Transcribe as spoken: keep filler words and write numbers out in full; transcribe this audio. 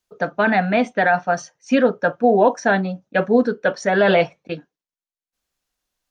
kuulutab vanem meesterahvas, sirutab puu oksani ja puudutab selle lehti.